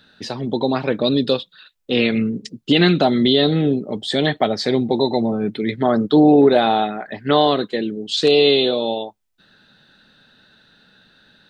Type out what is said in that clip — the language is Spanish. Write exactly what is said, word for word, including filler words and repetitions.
quizás un poco más recónditos, eh, tienen también opciones para hacer un poco como de turismo aventura, snorkel, buceo.